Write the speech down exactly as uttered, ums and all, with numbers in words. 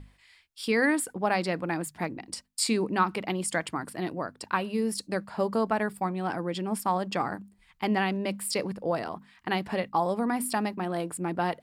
Here's what I did when I was pregnant to not get any stretch marks, and it worked. I used their Cocoa Butter Formula Original Solid Jar, and then I mixed it with oil, and I put it all over my stomach, my legs, my butt,